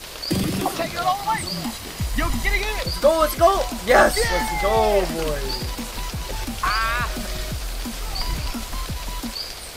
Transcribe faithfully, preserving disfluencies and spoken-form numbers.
I'm taking it all the way. Yo, get it in. Let's go, let's go. Yes, yeah. Let's go, boys.